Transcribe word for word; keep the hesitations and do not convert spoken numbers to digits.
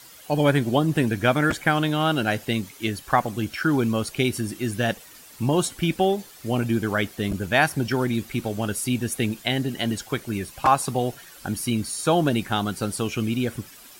Although I think one thing the governor's counting on, and I think is probably true in most cases, is that most people want to do the right thing. The vast majority of people want to see this thing end and end as quickly as possible. I'm seeing so many comments on social media from